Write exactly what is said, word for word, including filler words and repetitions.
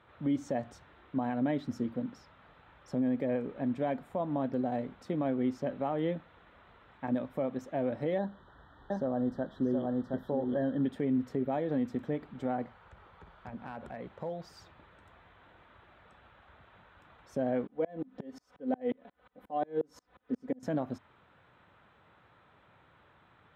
reset my animation sequence. So I'm going to go and drag from my delay to my reset value, and it'll throw up this error here. So I need to actually, so I need to before, actually in between the two values, I need to click, drag, and add a pulse. So when this delay fires, this is going to send off a